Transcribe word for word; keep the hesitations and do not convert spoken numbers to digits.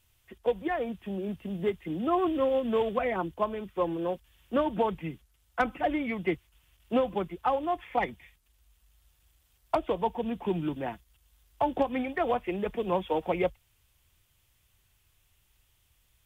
Obia intimidating. No, no, no, where I'm coming from, no. Nobody. I'm telling you this. Nobody. I will not fight. Also, about coming from Lumia. I'm coming in there was in the put also for your